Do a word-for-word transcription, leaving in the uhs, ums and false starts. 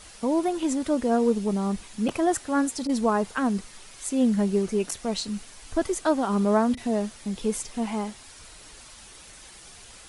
Holding his little girl with one arm, Nicholas glanced at his wife and, seeing her guilty expression, put his other arm around her and kissed her hair.